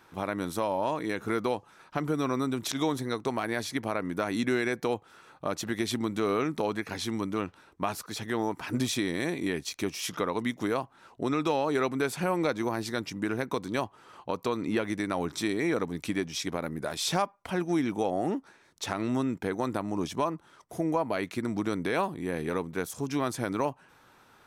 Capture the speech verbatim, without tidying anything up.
바라면서 예 그래도 한편으로는 좀 즐거운 생각도 많이 하시기 바랍니다. 일요일에 또 어, 집에 계신 분들 또 어딜 가신 분들 마스크 착용은 반드시 예 지켜주실 거라고 믿고요. 오늘도 여러분들 사연 가지고 한 시간 준비를 했거든요. 어떤 이야기들이 나올지 여러분 기대해 주시기 바랍니다. 샵 팔구일공 장문 백 원 단문 오십 원 콩과 마이키는 무료인데요. 예 여러분들의 소중한 사연으로